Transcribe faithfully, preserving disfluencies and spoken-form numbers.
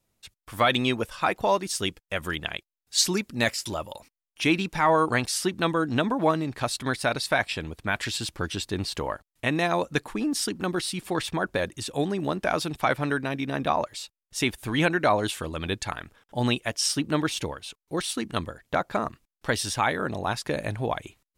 providing you with high-quality sleep every night. Sleep Next Level. J D Power ranks Sleep Number number one in customer satisfaction with mattresses purchased in-store. And now, the Queen Sleep Number C four Smart Bed is only one thousand five hundred ninety-nine dollars. Save three hundred dollars for a limited time, only at Sleep Number stores or sleep number dot com. Prices higher in Alaska and Hawaii.